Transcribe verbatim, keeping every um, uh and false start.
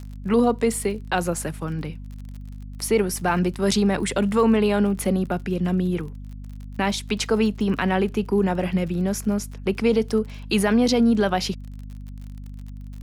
dluhopisy a zase fondy. V Sirus vám vytvoříme už od dvou milionů cenný papír na míru. Náš špičkový tým analytiků navrhne výnosnost, likviditu i zaměření dle vašich